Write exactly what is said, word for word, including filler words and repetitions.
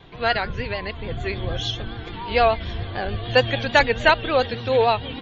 vairāk dzīvē nepiedzīvošu. Jo tad, kad tu tagad saproti to